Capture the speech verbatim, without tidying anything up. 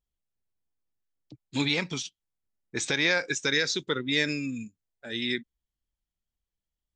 Muy bien, pues estaría, estaría súper bien ahí